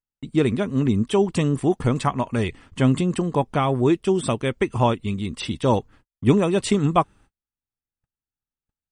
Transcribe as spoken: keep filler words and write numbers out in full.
二零一五年遭政府強拆落嚟，象徵中國教會遭受嘅迫害仍然持續，擁有一千五百